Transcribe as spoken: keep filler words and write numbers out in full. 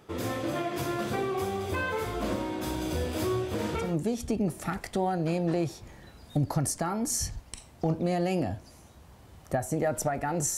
Einen wichtigen Faktor, nämlich um Konstanz und mehr Länge. Das sind ja zwei ganz